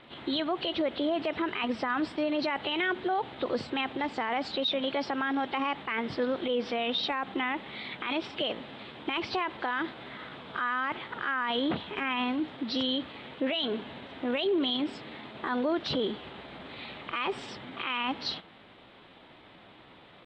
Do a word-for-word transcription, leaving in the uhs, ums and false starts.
ये वो किट होती है जब हम एग्ज़ाम्स देने जाते हैं ना आप लोग, तो उसमें अपना सारा स्टेशनरी का सामान होता है, pencil, razor, sharpener and scale. Next है आपका are I N G ring. Ring means अंगूठी। S H